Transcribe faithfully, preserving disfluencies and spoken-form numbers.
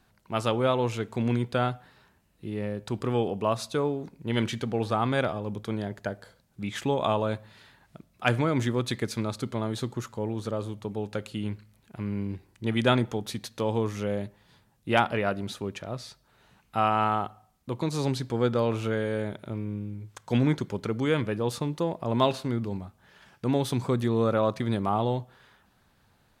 Ma zaujalo, že komunita je tou prvou oblasťou. Neviem, či to bol zámer, alebo to nejak tak vyšlo, ale aj v mojom živote, keď som nastúpil na vysokú školu, zrazu to bol taký um, nevydaný pocit toho, že ja riadím svoj čas. A dokonca som si povedal, že um, komunitu potrebujem, vedel som to, ale mal som ju doma. Domov som chodil relatívne málo.